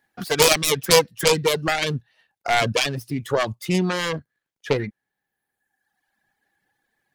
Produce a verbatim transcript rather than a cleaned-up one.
So they had made a trade at the trade deadline. Uh, Dynasty twelve teamer traded